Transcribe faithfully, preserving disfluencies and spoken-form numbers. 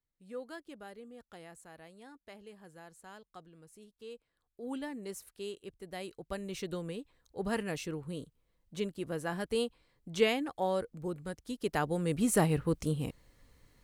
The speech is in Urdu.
یوگا کے بارے میں قیاس آرائیاں پہلے ہزار سال قبل مسیح کے اولی نصف کے ابتدائی اُپنشدوں میں ابھرنا شروع ہوئیں، جن کی وضاحتیں جین اور بدھ مت کی کتابوں میں بھی ظاہر ہوتی ہیں۔